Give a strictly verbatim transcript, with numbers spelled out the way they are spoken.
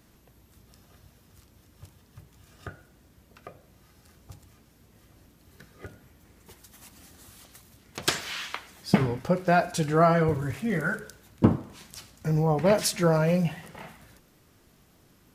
So we'll put that to dry over here, and while that's drying,